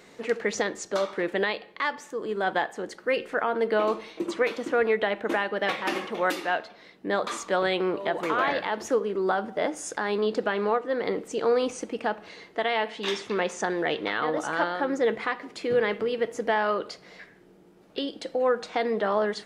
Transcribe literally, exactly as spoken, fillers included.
one hundred percent spill proof, and I absolutely love that. So it's great for on the go. It's great to throw in your diaper bag without having to worry about milk spilling oh, everywhere. I absolutely love this. I need to buy more of them, and it's the only sippy cup that I actually use for my son right now. Now this um, cup comes in a pack of two, and I believe it's about eight or ten dollars